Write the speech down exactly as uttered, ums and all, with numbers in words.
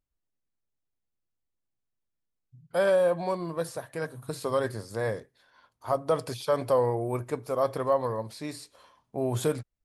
آه، المهم بس احكي لك القصه دارت ازاي. حضرت الشنطه وركبت القطر بقى من رمسيس ووصلت.